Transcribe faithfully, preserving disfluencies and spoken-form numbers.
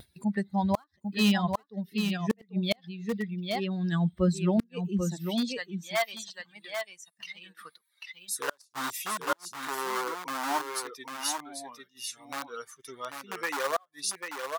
complètement noir. Et en fait, on fait des jeux de lumière, des jeux de lumière, et on est en pose longue, et en pose longue, la lumière, et ça lumière, et ça crée une photo. Cela signifie qu'au moment de cette édition, de cette édition de la photographie, il va y avoir des, il va y avoir